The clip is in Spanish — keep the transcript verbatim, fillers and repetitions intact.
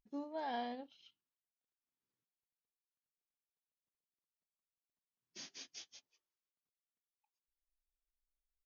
dudar.